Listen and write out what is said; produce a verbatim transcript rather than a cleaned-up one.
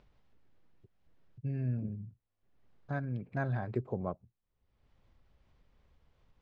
อืมนั่นนั่นแหละที่ผมแบบ